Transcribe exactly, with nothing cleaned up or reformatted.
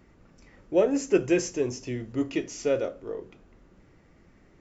What is the distance to Bukit Sedap Road?